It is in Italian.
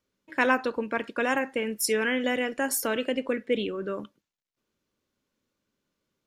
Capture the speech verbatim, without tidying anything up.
Calato con particolare attenzione nella realtà storica di quel periodo.